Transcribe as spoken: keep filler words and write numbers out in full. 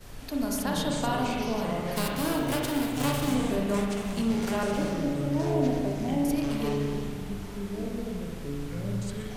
То на Саша Баренко е. Какво е обаче на второто му бедо и му казва: